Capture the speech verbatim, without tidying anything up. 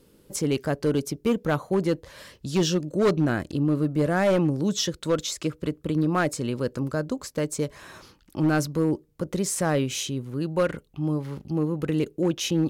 которые теперь проходят ежегодно, и мы выбираем лучших творческих предпринимателей. В этом году, кстати, у нас был потрясающий выбор. Мы, мы выбрали очень